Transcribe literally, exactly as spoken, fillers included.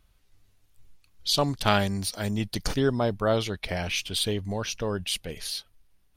Sometimes I need to clear my browser cache to save more storage space.